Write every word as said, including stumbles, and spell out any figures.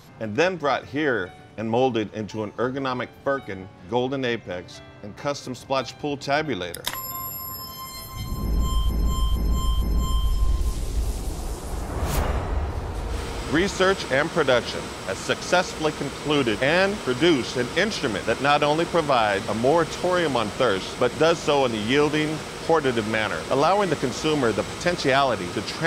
and then brought here and molded into an ergonomic Firkin, Golden Apex, and custom splotch pull tabulator. Research and production has successfully concluded and produced an instrument that not only provides a moratorium on thirst, but does so in a yielding, portative manner, allowing the consumer the potentiality to